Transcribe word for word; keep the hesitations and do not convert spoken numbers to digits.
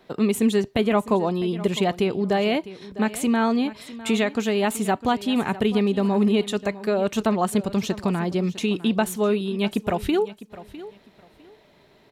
Myslím, že päť rokov oni držia tie údaje maximálne. Čiže akože ja si zaplatím a príde mi domov niečo, tak čo tam vlastne potom všetko nájdem? Či iba svoj nejaký profil?